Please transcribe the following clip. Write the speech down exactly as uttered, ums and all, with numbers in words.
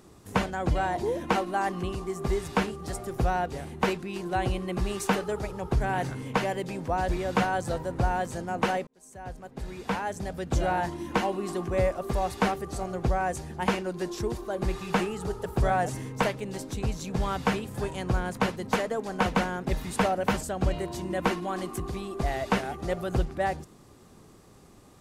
When I ride, all I need is this beat just to vibe. They be lying to me, still there ain't no pride. Gotta be wide, realize all the lies in our life. Besides, my three eyes never dry. Always aware of false prophets on the rise. I handle the truth like Mickey D's with the fries. Stacking this cheese, you want beef, waiting lines for the cheddar when I rhyme. If you start off for somewhere that you never wanted to be at, never look back.